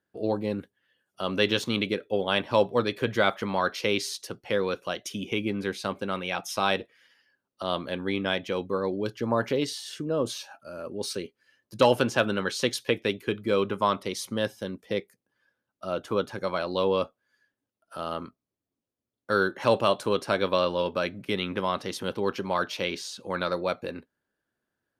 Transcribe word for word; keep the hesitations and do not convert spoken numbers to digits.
Oregon. Um, they just need to get O-line help, or they could draft Jamar Chase to pair with like T. Higgins or something on the outside um, and reunite Joe Burrow with Jamar Chase. Who knows? Uh, we'll see. The Dolphins have the number six pick. They could go Devontae Smith and pick uh, Tua Tagovailoa um, or help out Tua Tagovailoa by getting Devontae Smith or Jamar Chase or another weapon